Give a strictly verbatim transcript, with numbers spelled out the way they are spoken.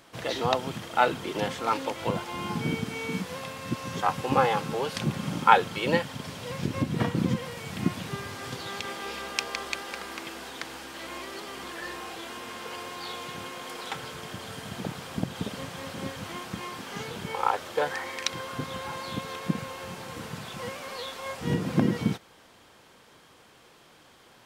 Că nu a avut albine și l-am populat. Și acum i-am pus albine. Matcă.